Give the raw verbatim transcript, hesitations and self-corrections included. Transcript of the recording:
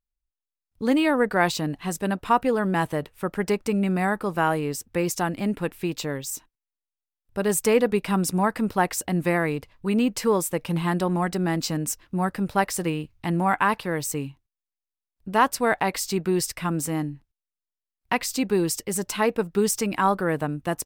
Linear regression has been a popular method for predicting numerical values based on input features. But as data becomes more complex and varied, we need tools that can handle more dimensions, more complexity, and more accuracy. That's where XGBoost comes in. XGBoost is a type of boosting algorithm that's